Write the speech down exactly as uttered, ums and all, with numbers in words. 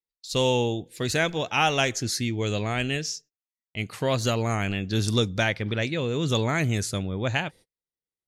So, for example, I like to see where the line is and cross that line and just look back and be like, yo, there was a line here somewhere. What happened?